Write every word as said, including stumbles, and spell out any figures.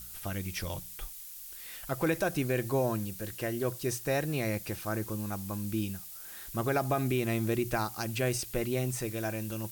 fare diciotto. A quell'età ti vergogni perché agli occhi esterni hai a che fare con una bambina, ma quella bambina in verità ha già esperienze che la rendono